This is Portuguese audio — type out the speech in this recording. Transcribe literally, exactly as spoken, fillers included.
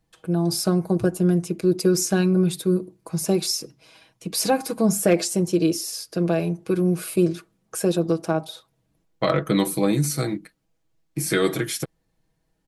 que não são completamente tipo do teu sangue, mas tu consegues, tipo, será que tu consegues sentir isso também por um filho que seja adotado? Para que eu não falei em sangue. Isso é outra questão.